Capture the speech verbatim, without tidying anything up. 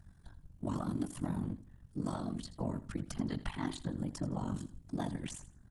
while on the throne, loved or pretended passionately to love letters.